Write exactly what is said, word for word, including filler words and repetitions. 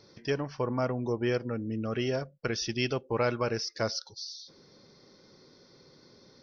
permitieron formar un gobierno en minoría presidido por Álvarez Cascos.